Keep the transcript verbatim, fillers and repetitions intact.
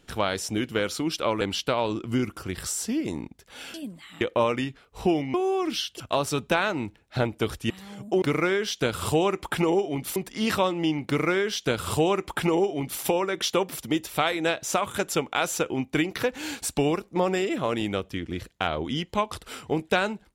Ich weiss nicht, wer sonst alle im Stall wirklich sind. Die alle Hungerst. Also dann haben doch die grössten Korb genommen und, und ich habe meinen grössten Korb genommen und voll gestopft mit feinen Sachen zum Essen und Trinken. Das Portemonnaie habe ich natürlich auch eingepackt und dann